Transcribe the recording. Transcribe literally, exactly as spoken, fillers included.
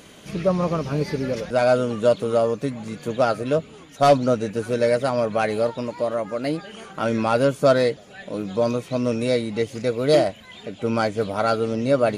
শুধু মনে করেন ভাঙে চলে গেল। জায়গা জমি যত যাবতীয় যেটুকু আসিল সব নদীতে চলে গেছে। আমার বাড়িঘর কোনো করার পর নেই। আমি মাঝের স্তরে ওই বন্ধ সন্ধ নিয়ে ইডে সিডে করে একটু মাইসে ভাড়া জমি নিয়ে বাড়ি